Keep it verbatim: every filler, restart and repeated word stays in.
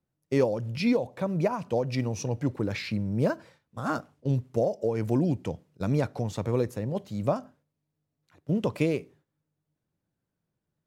E oggi ho cambiato, oggi non sono più quella scimmia, ma un po' ho evoluto la mia consapevolezza emotiva al punto che